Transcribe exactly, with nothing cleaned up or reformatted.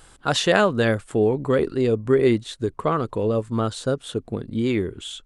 I shall therefore greatly abridge the chronicle of my subsequent years.